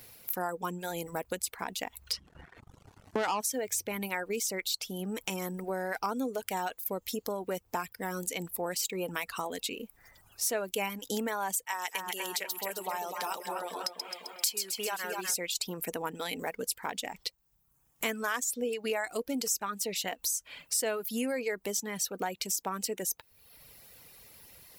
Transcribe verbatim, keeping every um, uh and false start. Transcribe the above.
for our One Million Redwoods project. We're also expanding our research team, and we're on the lookout for people with backgrounds in forestry and mycology. So again, email us at engage at for the wild dot world to be on our research team for the One Million Redwoods project. And lastly, we are open to sponsorships. So if you or your business would like to sponsor this